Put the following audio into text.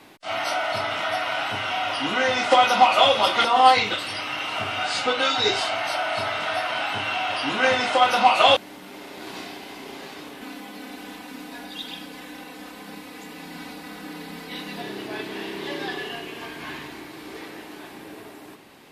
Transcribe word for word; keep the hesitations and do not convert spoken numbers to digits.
Really find the hot. Oh my God! Spanoulis. Really find the hot. Oh.